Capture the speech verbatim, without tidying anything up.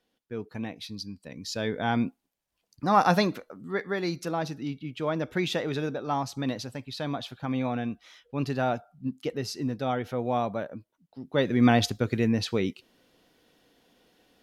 build connections and things. So, um, no, I think re- really delighted that you, you joined. I appreciate it was a little bit last minute. So thank you so much for coming on, and wanted to get this in the diary for a while, but great that we managed to book it in this week.